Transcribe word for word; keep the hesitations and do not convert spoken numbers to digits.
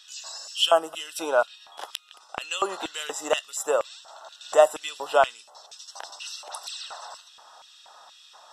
Shiny Giratina. I know you can barely see that, but still. That's a beautiful shiny.